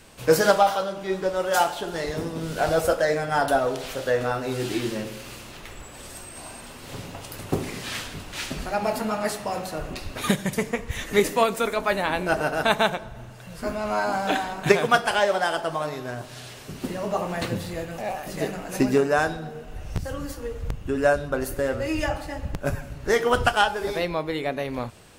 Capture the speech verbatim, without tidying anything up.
Kasi napapanood ko yung gano'ng reaction eh, yung ano sa tenga nga daw, sa tenga ang init-init. Salamat sa mga sponsor. May sponsor ka pa niyan. Sa mga... Hindi, kumanta kayo, nakakatama kanina. Hindi ako baka may si ano. Si, ano, ano si Julian. Julian Ballester. Naiiyak siya. Hindi, kumanta ka. Kantahin mo, Billy, kantahin mo.